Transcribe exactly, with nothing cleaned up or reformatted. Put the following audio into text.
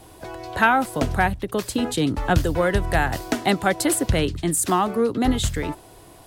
powerful, practical teaching of the Word of God, and participate in small group ministry.